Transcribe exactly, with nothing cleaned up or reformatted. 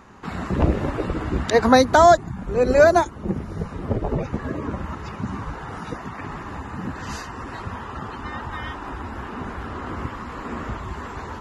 Ê không anh tốt lươn lươn ạ.